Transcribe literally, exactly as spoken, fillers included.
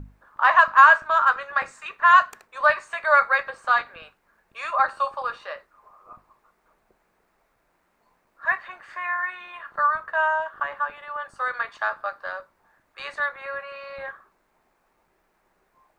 I have asthma, I'm in my C PAP, you light a cigarette right beside me. You are so full of shit. Hi Pink Fairy, Veruca, hi, how you doing? Sorry my chat fucked up. Bees are beauty.